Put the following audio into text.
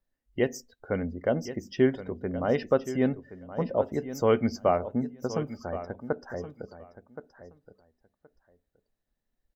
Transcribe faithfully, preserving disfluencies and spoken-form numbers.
Jetzt können Sie ganz gechillt durch den Mai spazieren und auf Ihr Zeugnis warten, das am Freitag verteilt wird.